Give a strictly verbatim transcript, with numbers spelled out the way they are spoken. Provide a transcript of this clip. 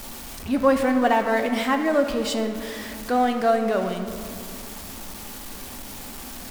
your boyfriend, whatever, and have your location going, going, going.